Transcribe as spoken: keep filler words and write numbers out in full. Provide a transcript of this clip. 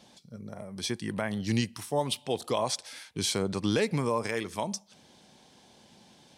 En, uh, we zitten hier bij een Unique Performance podcast. Dus uh, dat leek me wel relevant.